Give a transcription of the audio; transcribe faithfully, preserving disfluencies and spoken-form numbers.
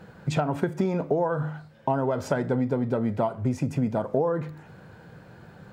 Channel fifteen or on our website, w w w dot b c t v dot org.